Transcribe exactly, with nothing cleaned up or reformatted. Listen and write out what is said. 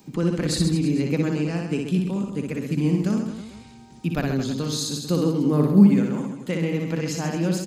puedo presumir y de qué manera de equipo, de crecimiento, y para nosotros es todo un orgullo, ¿no? Tener empresarios